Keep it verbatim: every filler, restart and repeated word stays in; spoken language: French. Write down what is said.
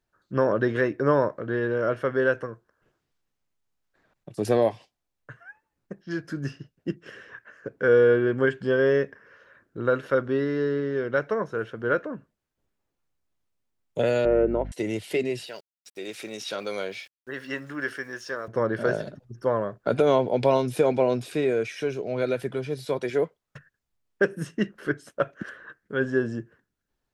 Non, les Grecs. Non, les alphabets latins. Faut savoir. J'ai tout dit. Euh, moi, je dirais l'alphabet latin. C'est l'alphabet latin. Euh, non, c'était les Phéniciens. C'était les Phéniciens, dommage. Mais ils viennent d'où les Phéniciens? Attends, elle est facile, Euh, cette histoire là. Attends, en, en parlant de fées, en parlant de fées, euh, je suis chaud, on regarde la fée clochette ce soir, t'es chaud? Vas-y, fais ça. Vas-y, vas-y.